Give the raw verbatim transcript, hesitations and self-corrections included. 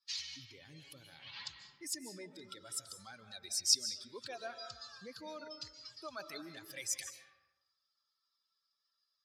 Ideal para ese momento en que vas a tomar una decisión equivocada, mejor tómate una fresca.